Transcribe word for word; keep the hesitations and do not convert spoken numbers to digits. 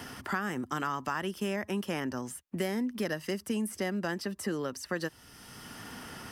Prime on all body care and candles. Then get a fifteen-stem bunch of tulips for just